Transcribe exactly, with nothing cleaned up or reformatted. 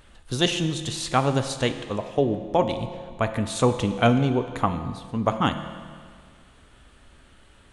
Physicians discover the state of the whole body by consulting only what comes from behind.